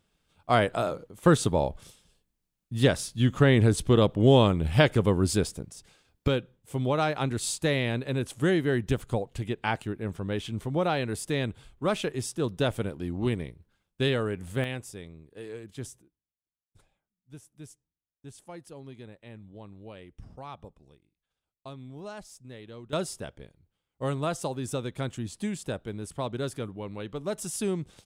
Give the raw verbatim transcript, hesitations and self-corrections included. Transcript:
All right. Uh, first of all, yes, Ukraine has put up one heck of a resistance. But from what I understand, and it's very, very difficult to get accurate information, from what I understand, Russia is still definitely winning. They are advancing. It just this this this fight's only going to end one way, probably, unless NATO does step in. Or unless all these other countries do step in, this probably does go one way. But let's assume